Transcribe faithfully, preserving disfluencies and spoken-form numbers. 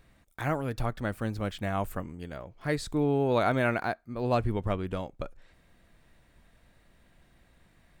I don't really talk to my friends much now from, you know, high school. I mean, I, a lot of people probably don't, but